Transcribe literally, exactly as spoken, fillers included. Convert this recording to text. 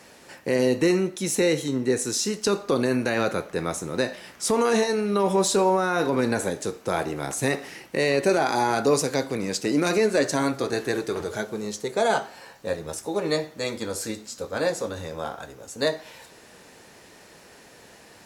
えー、電気製品ですし、ちょっと年代は経ってますので、その辺の保証はごめんなさい、ちょっとありません。えー、ただ、動作確認をして、今現在ちゃんと出てるということを確認してからやります。ここにね、電気のスイッチとかね、その辺はありますね。